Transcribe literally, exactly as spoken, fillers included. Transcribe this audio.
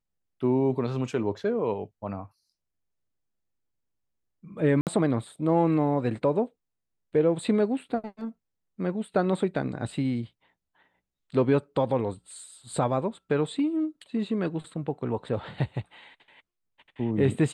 ¿Tú conoces mucho el boxeo o, o no? Eh, más o menos, no, no del todo, pero sí me gusta, me gusta, no soy tan así, lo veo todos los sábados, pero sí, sí, sí me gusta un poco el boxeo. Uy, Este